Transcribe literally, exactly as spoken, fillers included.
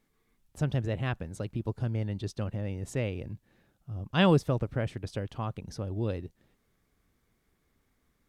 sometimes that happens. Like people come in and just don't have anything to say. And um, I always felt the pressure to start talking, so I would.